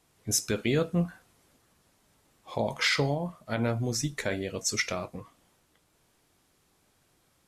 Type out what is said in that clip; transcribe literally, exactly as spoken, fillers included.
inspirierten Hawkshaw, eine Musikkarriere zu starten.